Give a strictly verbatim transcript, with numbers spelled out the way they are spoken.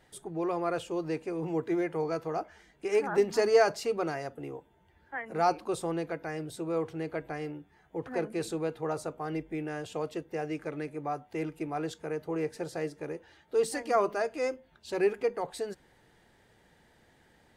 उसको बोलो हमारा शो देखे, वो मोटिवेट होगा थोड़ा कि एक हाँ, दिनचर्या हाँ, अच्छी बनाए अपनी। वो हाँ, रात को सोने का टाइम, सुबह उठने का टाइम, उठ हाँ, करके सुबह थोड़ा सा पानी पीना है, शौच इत्यादि करने के बाद तेल की मालिश करे, थोड़ी एक्सरसाइज करे। तो इससे क्या होता है कि शरीर के टॉक्सिन्स